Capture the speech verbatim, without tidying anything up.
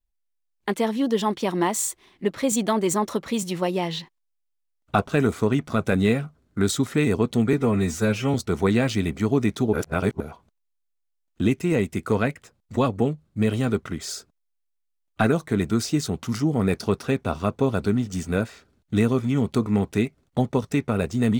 Interview de Jean-Pierre Mas, le président des entreprises du voyage. Après l'euphorie printanière, le soufflet est retombé dans les agences de voyage et les bureaux des tours opérateurs. L'été a été correct, voire bon, mais rien de plus. Alors que les dossiers sont toujours en net retrait par rapport à deux mille dix-neuf, les revenus ont augmenté, emportés par la dynamique